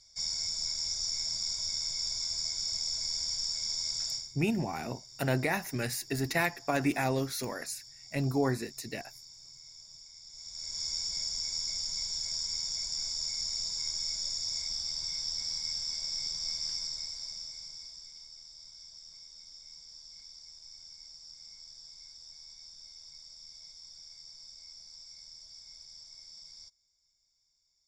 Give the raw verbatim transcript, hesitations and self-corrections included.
Meanwhile, an Agathmus is attacked by the Allosaurus and gores it to death.